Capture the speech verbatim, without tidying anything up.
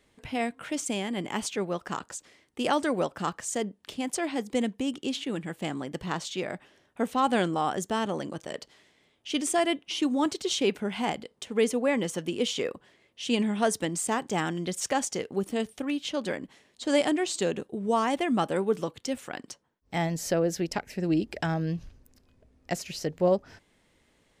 Pair Chris-Ann and Esther Wilcox. The elder Wilcox said cancer has been a big issue in her family the past year. Her father-in-law is battling with it. She decided she wanted to shave her head to raise awareness of the issue. She and her husband sat down and discussed it with their three children so they understood why their mother would look different. And so as we talked through the week, um, Esther said, well,